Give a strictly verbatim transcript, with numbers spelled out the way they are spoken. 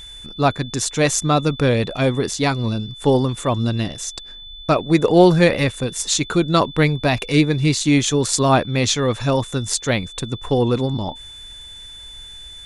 like a distressed mother bird over its youngling fallen from the nest. But with all her efforts, she could not bring back even his usual slight measure of health and strength to the poor little moth.